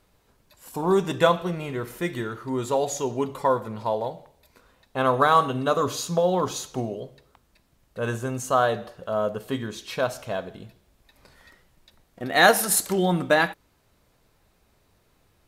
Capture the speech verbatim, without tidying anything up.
through the Dumpling Eater figure, who is also wood carved and hollow, and around another smaller spool that is inside uh, the figure's chest cavity. And as the spool on the back